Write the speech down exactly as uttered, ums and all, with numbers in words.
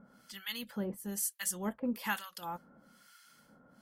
In many places as a working cattle dog.